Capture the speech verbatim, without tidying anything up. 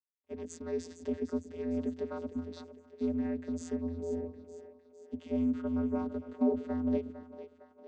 In its most difficult period of development, the American Civil War, he came from a rather poor family.